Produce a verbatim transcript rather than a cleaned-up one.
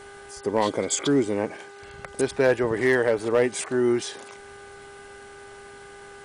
It's the wrong kind of screws in it. This badge over here has the right screws.